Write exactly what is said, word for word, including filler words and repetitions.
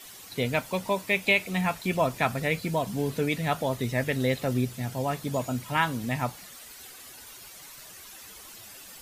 เสียงกับก็ก็แก๊กๆนะครับคีย์บอร์ดกลับมาใช้คีย์บอร์ดบลูสวิตช์นะครับปกติใช้เป็นเลดสวิตช์นะครับเพราะว่าคีย์บอร์ดมันพลั่งนะครับ